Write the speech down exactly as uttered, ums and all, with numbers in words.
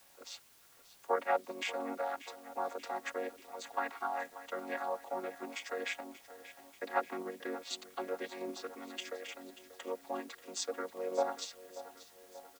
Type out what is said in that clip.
This report had been shown that, while the tax rate was quite high during the Alcorn administration, it had been reduced under the Ames administration to a point considerably less.